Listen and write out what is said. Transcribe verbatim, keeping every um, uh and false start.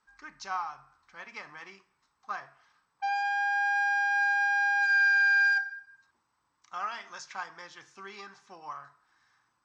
Good job. Try it again. Ready? Play. All right, let's try measure three and four.